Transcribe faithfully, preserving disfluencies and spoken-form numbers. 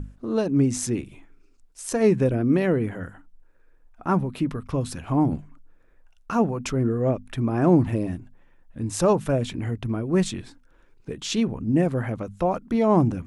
Let me see. Say that I marry her. I will keep her close at home. I will train her up to my own hand, and so fashion her to my wishes that she will never have a thought beyond them.